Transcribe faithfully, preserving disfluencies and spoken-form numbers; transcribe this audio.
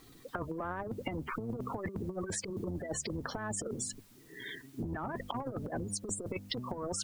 of live and pre-recorded real estate investing classes. Not all of them specific to Coral